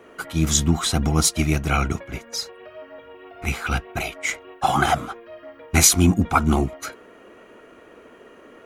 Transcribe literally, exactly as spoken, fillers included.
Vlhký vzduch se bolestivě dral do plic. Rychle pryč, honem, nesmím upadnout.